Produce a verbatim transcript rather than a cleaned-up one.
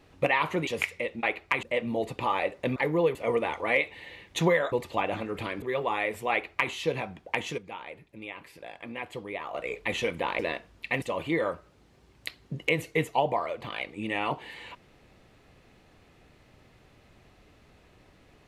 But after the just, it, like, I, it multiplied, and I really was over that, right? To where it multiplied a hundred times. Realized, like, I should have, I should have died in the accident. I mean, that's a reality. I should have died. And still here, it's, it's all borrowed time, you know?